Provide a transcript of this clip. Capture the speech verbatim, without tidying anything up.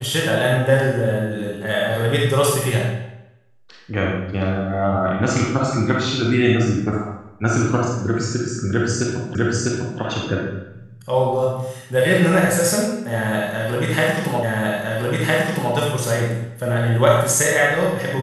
الشتاء لان ده ال- ال- اغلبيه دراستي فيها. جامد. يعني أنا الناس اللي بتروح اسكندريه في الشتاء دي هي الناس اللي بتفهم. الناس اللي بتروح اسكندريه في الصيف، اسكندريه في الصيف، اسكندريه في الصيف ما بتروحش بجد. اه والله. ده غير ان انا اساسا آه، اغلبيه حياتي كنت مقضيها في بورسعيد، فانا الوقت الساقع ده بحبه